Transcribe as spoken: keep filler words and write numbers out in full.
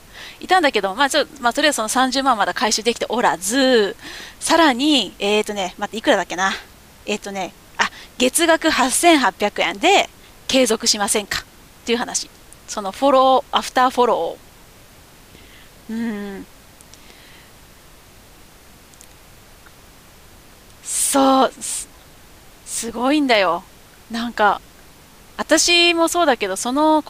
いたんだけど、まあちょっと、まあとりあえずそのさんじゅうまんまだ回収できておらず、さらに、えっとね、待って、いくらだっけな。えっとね、あ、月額はっせんはっぴゃくえんで継続しませんかっていう話。そのフォロー、アフターフォローを。うん。そう、す、すごいんだよ。なんか、私もそうだけど、その